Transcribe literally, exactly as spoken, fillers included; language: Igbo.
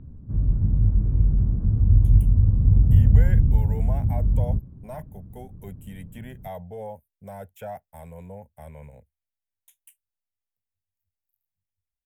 Igbe oroma atọ n'akụkụ okirikiri abụọ na-acha anụnụ anụnụ.